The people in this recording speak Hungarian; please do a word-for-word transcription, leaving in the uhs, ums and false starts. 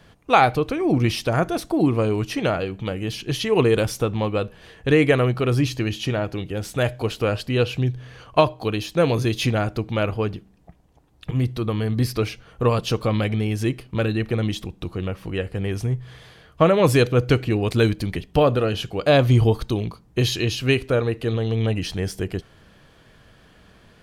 Látod, hogy úristen, hát ez kurva jó, csináljuk meg, és, és jól érezted magad. Régen, amikor az Istivel is csináltunk ilyen snack kóstolást, ilyesmit, akkor is nem azért csináltuk, mert hogy mit tudom én, biztos rohadt sokan megnézik, mert egyébként nem is tudtuk, hogy meg fogják-e nézni, hanem azért, mert tök jó volt, leütünk egy padra, és akkor elvihogtunk, és, és végtermékként meg még meg is nézték.